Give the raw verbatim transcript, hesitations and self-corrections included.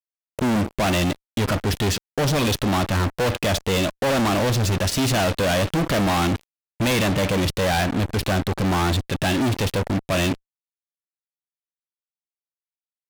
kumppanin, joka pystyisi osallistumaan tähän podcastiin, olemaan osa sitä sisältöä ja tukemaan meidän tekemistä, ja me pystytään tukemaan sitten tämän yhteistyökumppanin